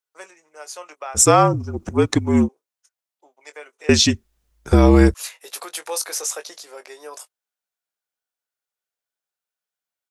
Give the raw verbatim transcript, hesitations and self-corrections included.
Avec l'élimination de Barça, je ne pouvais que me tourner vers le P S G. Ah ouais. Et du coup, tu penses que ça sera qui qui va gagner entre